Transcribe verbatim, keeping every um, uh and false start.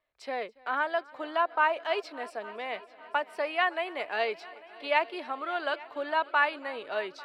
छै, अहाँ लग खुल्ला पाइ अछि ने सङ्गमे? पचसैया नहि ने अछि? किएकी हमरो लग खुल्ला पाइ नहि अछि।